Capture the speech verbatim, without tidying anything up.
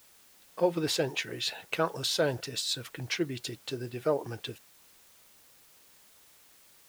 Over the centuries, countless scientists have contributed to the development of